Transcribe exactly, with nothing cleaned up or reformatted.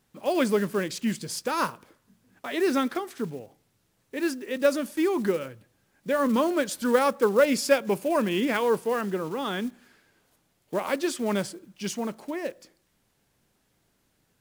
I'm always looking for an excuse to stop. It is uncomfortable. It is. It doesn't feel good. There are moments throughout the race set before me, however far I'm going to run, where I just want to just want to quit.